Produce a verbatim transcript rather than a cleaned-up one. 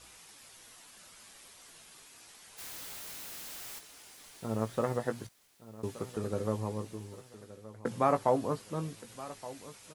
انا بصراحه بحب السباحة وكنت بجربها برضو. بعرف اعوم اصلا.